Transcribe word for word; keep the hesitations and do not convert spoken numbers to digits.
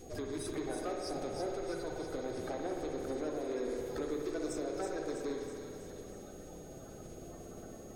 Trebuie să stat, sunt foarte de faptul că medicamentele, programele preventive de sănătate,